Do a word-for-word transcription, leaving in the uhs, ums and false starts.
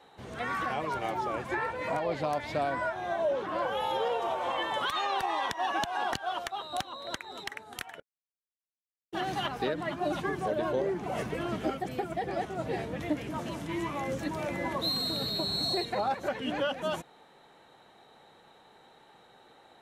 That was an offside. That was offside. Tim, forty-four.